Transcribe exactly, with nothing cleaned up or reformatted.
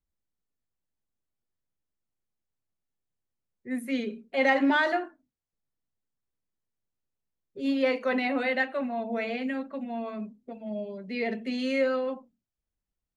Sí, era el malo y el conejo era como bueno, como, como divertido.